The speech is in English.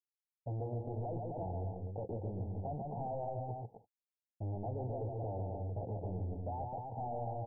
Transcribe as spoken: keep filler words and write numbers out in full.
And there was a lifestyle that was in the front tire, and another lifestyle that was in the back tire,